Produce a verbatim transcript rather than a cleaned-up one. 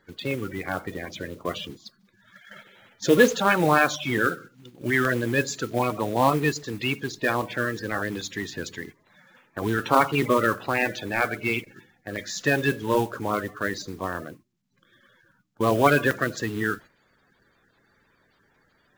The team would be happy to answer any questions. So this time last year, we were in the midst of one of the longest and deepest downturns in our industry's history. And we were talking about our plan to navigate an extended low commodity price environment. Well, what a difference a year